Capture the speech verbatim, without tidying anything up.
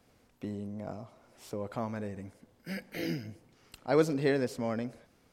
being uh, so accommodating. I wasn't here this morning.